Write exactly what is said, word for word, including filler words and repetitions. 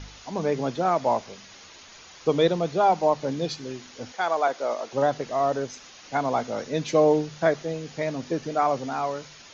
I'm gonna make him a job offer. So made him a job offer initially. It's kind of like a, a graphic artist, kind of like an intro type thing, paying him fifteen dollars an hour.